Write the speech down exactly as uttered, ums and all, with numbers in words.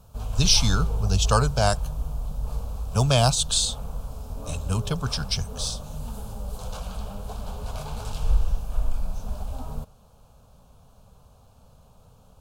this year, when they started back, no masks and no temperature checks.